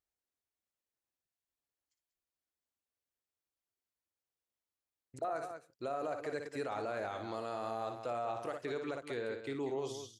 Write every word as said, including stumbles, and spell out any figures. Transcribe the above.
لا لا لا، كده كتير عليا يا عم. انا انت هتروح تجيب لك كيلو رز